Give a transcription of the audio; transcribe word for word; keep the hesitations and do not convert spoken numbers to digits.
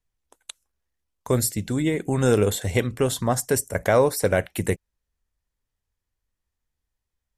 Constituye uno de los ejemplos más destacados de la arquitectura